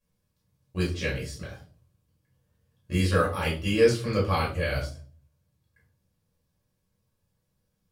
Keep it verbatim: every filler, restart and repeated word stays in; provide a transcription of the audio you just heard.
with Jenny Smith. These are ideas from the podcast.